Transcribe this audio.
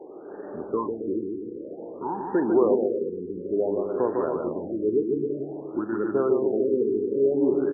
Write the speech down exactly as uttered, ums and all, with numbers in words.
Free will. We're going to program. We're going to